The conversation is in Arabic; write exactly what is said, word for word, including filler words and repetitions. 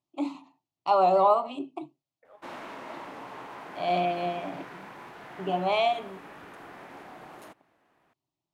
أو عرابي. آآ جماد.